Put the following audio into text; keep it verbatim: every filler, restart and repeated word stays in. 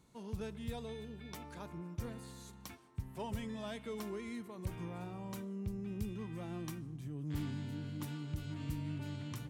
Oh, that yellow cotton dress foaming like a wave on the ground around your knee.